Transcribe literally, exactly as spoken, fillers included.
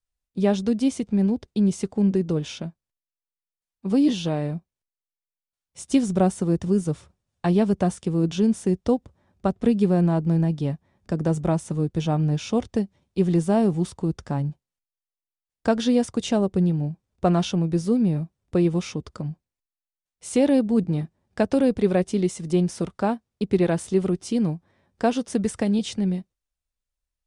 Я жду десять минут и ни секундой дольше. Выезжаю. Стив сбрасывает вызов, а я вытаскиваю джинсы и топ, подпрыгивая на одной ноге, когда сбрасываю пижамные шорты и влезаю в узкую ткань. Как же я скучала по нему, по нашему безумию, по его шуткам. Серые будни, которые превратились в день сурка и переросли в рутину, кажутся бесконечными,